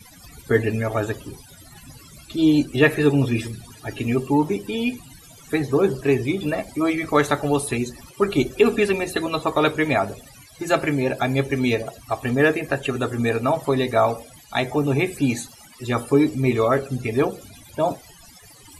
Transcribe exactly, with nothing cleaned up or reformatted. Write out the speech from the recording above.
perdendo minha voz aqui, que já fiz alguns vídeos aqui no YouTube e fez dois ou três vídeos, né? E hoje vim conversar com vocês, porque eu fiz a minha segunda sacola premiada. Fiz a primeira, a minha primeira, a primeira tentativa da primeira não foi legal. Aí quando eu refiz, já foi melhor, entendeu? Então,